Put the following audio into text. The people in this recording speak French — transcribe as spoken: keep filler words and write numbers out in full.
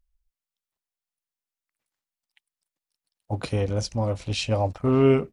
Ok, laisse-moi réfléchir un peu.